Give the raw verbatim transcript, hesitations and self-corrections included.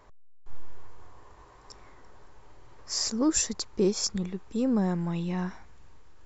слушать песню любимая моя